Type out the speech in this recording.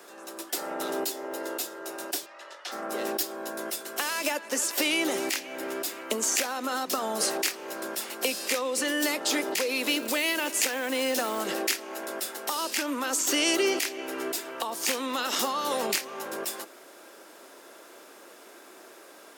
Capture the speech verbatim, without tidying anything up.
I got this feeling inside my bones. It goes electric wavy when I turn it on. All through my city, all through my home.